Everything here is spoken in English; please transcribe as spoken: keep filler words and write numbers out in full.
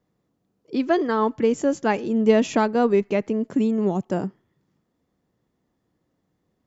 even now places like India struggle with getting clean water